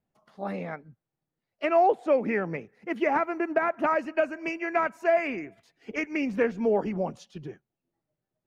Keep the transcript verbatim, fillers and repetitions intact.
plan. And also hear me, if you haven't been baptized, it doesn't mean you're not saved. It means there's more he wants to do.